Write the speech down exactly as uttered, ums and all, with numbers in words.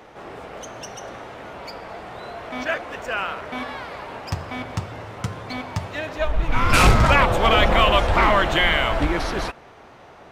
Check the time. Now that's what I call a power jam. The assist.